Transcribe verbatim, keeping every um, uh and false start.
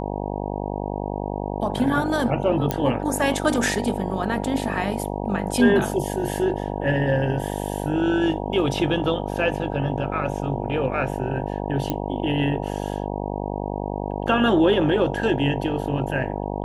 哦，平常那还算不错了。不塞车就十几分钟啊，那真是还蛮近的。是是是，呃，十六七分钟，塞车可能得二十五六、二十六七，呃，当然我也没有特别就是说在。